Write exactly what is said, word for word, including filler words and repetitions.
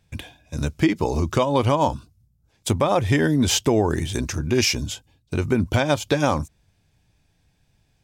and the people who call it home. It's about hearing the stories and traditions that have been passed down